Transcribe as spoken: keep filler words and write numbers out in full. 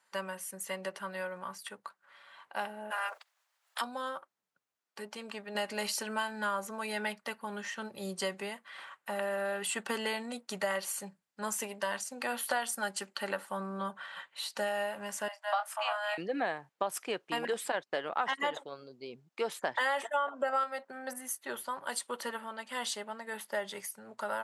Demezsin, seni de tanıyorum az çok. Eee, ama dediğim gibi netleştirmen lazım. O yemekte konuşun iyice bir. Eee, şüphelerini gidersin. Nasıl gidersin? Göstersin açıp telefonunu. İşte mesajlar Baskı falan. yapayım değil mi? Baskı yapayım. Evet. Göster telefonu. Aç Eğer- telefonunu diyeyim. Göster. Eğer şu an devam etmemizi istiyorsan açıp o telefondaki her şeyi bana göstereceksin. Bu kadar